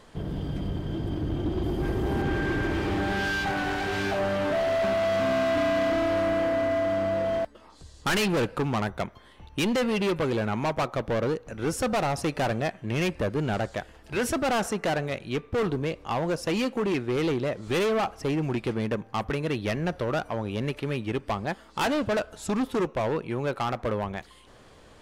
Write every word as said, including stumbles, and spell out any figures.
அனைவருக்கும் வணக்கம். இந்த வீடியோ பகுதியில் நம்ம பார்க்க போறது ரிஷப ராசிக்காரங்க நினைத்தது நடக்க. ரிஷப ராசிக்காரங்க எப்பொழுதுமே அவங்க செய்யக்கூடிய வேலையில விரைவா செய்து முடிக்க வேண்டும் அப்படிங்கிற எண்ணத்தோட அவங்க என்னைக்குமே இருப்பாங்க. அதே போல சுறுசுறுப்பாகவும் இவங்க காணப்படுவாங்க.